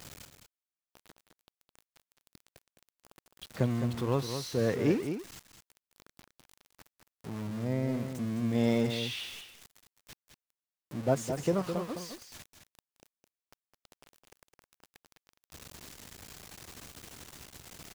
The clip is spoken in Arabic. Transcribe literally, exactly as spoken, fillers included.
كان تراث ايه؟ ماشي بس كده خلاص.